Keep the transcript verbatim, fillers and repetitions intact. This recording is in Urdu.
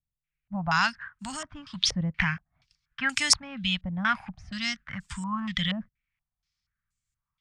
وہ باغ بہت ہی خوبصورت تھا کیونکہ اس میں بے پناہ خوبصورت پھول درخت